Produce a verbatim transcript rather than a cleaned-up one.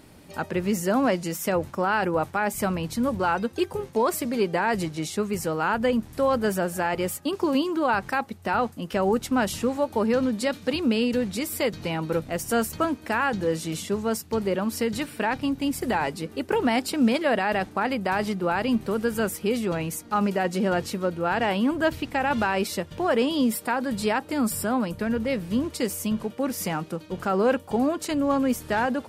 A previsão é de céu claro a parcialmente nublado e com possibilidade de chuva isolada em todas as áreas, incluindo a capital, em que a última chuva ocorreu no dia primeiro de setembro. Essas pancadas de chuvas poderão ser de fraca intensidade e promete melhorar a qualidade do ar em todas as regiões. A umidade relativa do ar ainda ficará baixa, porém em estado de atenção em torno de vinte e cinco por cento. O calor continua no estado